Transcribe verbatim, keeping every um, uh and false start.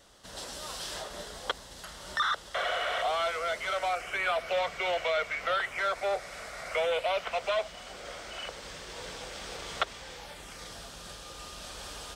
All right, when I get them on scene, I'll talk to them, but be very careful. Go up, above.